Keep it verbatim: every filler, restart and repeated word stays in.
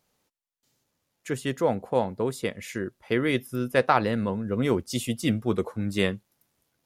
这些状况都显示培瑞兹在大联盟仍有继续进步的空间。